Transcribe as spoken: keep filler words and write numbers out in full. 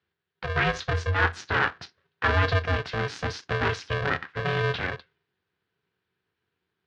The race was not stopped, allegedly to assist the rescue work for the injured.